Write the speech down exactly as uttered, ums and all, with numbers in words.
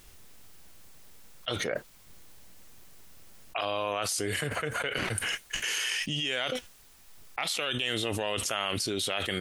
Okay. Oh, I see. Yeah, I, I start games over all the time too, so I can